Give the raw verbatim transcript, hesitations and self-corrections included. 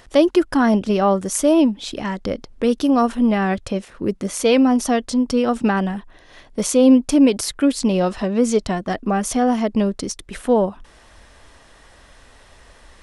"Thank you kindly all the same," she added, breaking off her narrative with the same uncertainty of manner, the same timid scrutiny of her visitor that Marcella had noticed before.